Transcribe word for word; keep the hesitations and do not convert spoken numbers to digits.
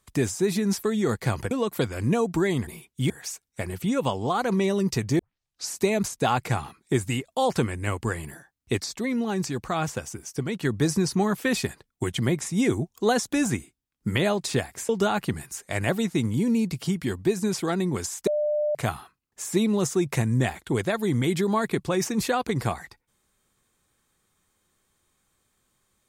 Decisions for your company. Look for the no-brainer. Yours. And if you have a lot of mailing to do, Stamps dot com is the ultimate no-brainer. It streamlines your processes to make your business more efficient, which makes you less busy. Mail checks, documents, and everything you need to keep your business running with Stamps dot com. Seamlessly connect with every major marketplace and shopping cart.